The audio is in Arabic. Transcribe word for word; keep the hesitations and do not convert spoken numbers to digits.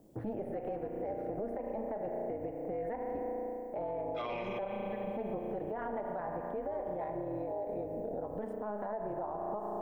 في الزكاه فلوسك انت بتزكي آه انت بتحج وبترجع لك بعد كده، يعني ربنا سبحانه وتعالى بيضاعفها